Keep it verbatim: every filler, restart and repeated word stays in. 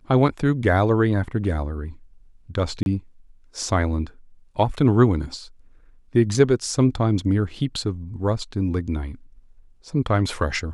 I went through gallery after gallery, dusty, silent, often ruinous, the exhibits sometimes mere heaps of rust and lignite, sometimes fresher.